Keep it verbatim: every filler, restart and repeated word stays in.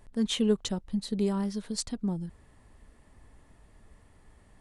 Then she looked up into the eyes of her stepmother.